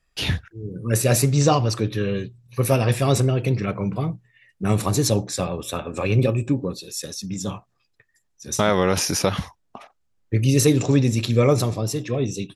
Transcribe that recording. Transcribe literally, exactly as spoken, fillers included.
Ouais, c'est assez bizarre parce que tu, tu peux faire la référence américaine, tu la comprends, mais en français, ça, ça, ça veut rien dire du tout, quoi. C'est c'est assez bizarre. C'est Ouais, assez- voilà, c'est ça. Et qu'ils essayent de trouver des équivalences en français, tu vois, ils essayent